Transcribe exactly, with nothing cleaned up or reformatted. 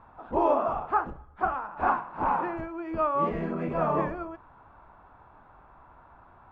Ha, ha, ha, ha. Here we go. Here we go. Here we